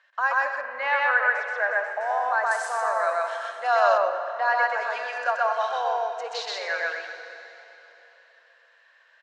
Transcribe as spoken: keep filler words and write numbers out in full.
I could never express all my sorrow. No, not if I used up the whole dictionary.